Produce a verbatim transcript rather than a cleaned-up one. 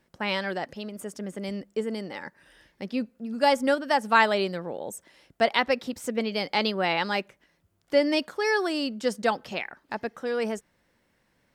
plan or that payment system isn't in isn't in there. Like you you guys know that that's violating the rules, but Epic keeps submitting it anyway. I'm like, then they clearly just don't care. Epic clearly has